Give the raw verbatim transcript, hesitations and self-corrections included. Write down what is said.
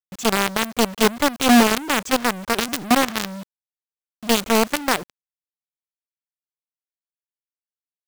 chỉ là đang tìm kiếm thông tin mới mà chưa hẳn có ý định mua hàng. Vì thế Vân Đạo